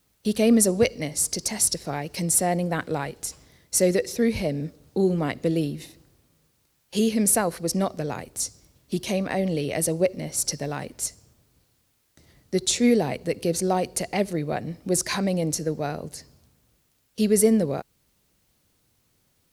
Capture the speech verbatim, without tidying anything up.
He came as a witness to testify concerning that light, so that through him all might believe. He himself was not the light. He came only as a witness to the light. The true light that gives light to everyone was coming into the world. He was in the world.